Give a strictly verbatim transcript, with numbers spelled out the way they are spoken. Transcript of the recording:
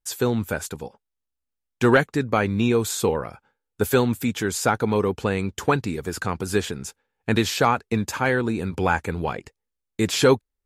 Film Festival. Directed by Neo Sora, the film features Sakamoto playing twenty of his compositions and is shot entirely in black and white. It showcases